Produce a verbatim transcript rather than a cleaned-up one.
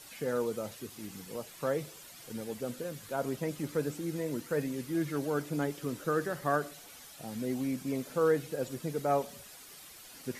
share with us this evening. Let's pray, and then we'll jump in. God, we thank you for this evening. We pray that you'd use your word tonight to encourage our hearts. Uh, may we be encouraged as we think about the